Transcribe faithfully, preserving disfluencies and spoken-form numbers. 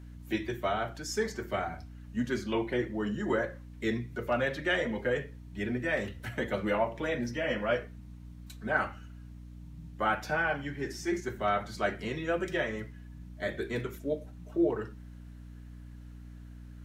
fifty-five to sixty-five. You just locate where you at in the financial game, okay? Get in the game, because we're all playing this game, right? Now, by the time you hit sixty-five, just like any other game, at the end of fourth quarter,